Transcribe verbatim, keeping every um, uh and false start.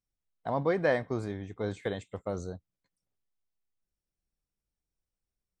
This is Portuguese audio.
É uma boa ideia, inclusive, de coisa diferente pra fazer.